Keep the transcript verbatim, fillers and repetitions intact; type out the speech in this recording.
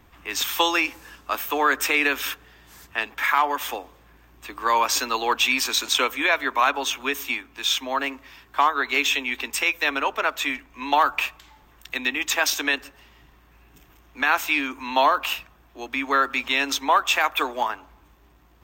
is fully authoritative and powerful to grow us in the Lord Jesus. And so if you have your Bibles with you this morning, congregation, you can take them and open up to Mark in the New Testament. Matthew, Mark will be where it begins. Mark chapter one.